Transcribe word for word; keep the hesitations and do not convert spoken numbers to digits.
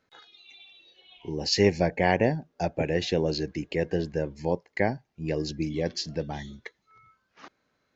La seva cara apareix a les etiquetes de vodka i als bitllets de banc.